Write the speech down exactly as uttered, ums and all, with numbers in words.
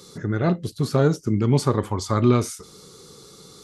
En general, pues tú sabes, tendemos a reforzar las